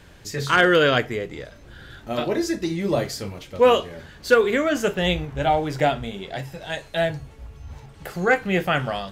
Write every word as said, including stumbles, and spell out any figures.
I really like the idea. Uh, uh, what is it that you like so much about well, the idea? Well, so here was the thing that always got me. I, th I, I correct me if I'm wrong.